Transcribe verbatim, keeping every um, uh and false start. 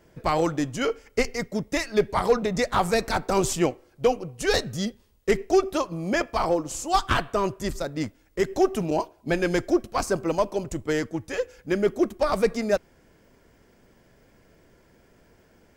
les paroles de Dieu et écouter les paroles de Dieu avec attention. Donc Dieu dit, écoute mes paroles, sois attentif, c'est-à-dire, écoute-moi, mais ne m'écoute pas simplement comme tu peux écouter, ne m'écoute pas avec une...